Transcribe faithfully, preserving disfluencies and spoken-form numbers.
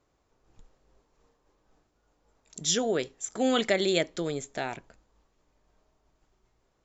джой сколько лет тони старк